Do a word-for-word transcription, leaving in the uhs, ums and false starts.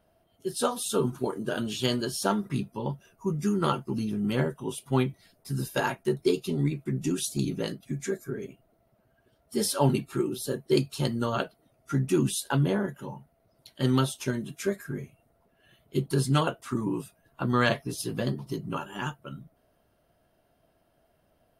It's also important to understand that some people who do not believe in miracles point to the fact that they can reproduce the event through trickery. This only proves that they cannot produce a miracle and must turn to trickery. It does not prove a miraculous event did not happen.